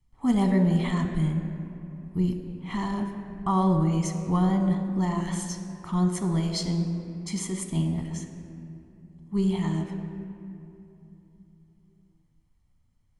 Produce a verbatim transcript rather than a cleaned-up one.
Whatever may happen, we have always one last consolation to sustain us. We have